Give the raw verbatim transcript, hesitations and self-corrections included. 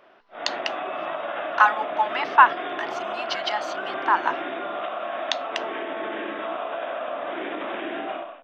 àròpọ̀ mẹ́fà àti méje já sí mẹ́tàlá.